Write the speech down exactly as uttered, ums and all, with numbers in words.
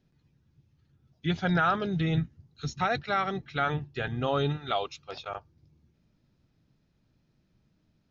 Wir vernahmen den kristallklaren Klang der neuen Lautsprecher.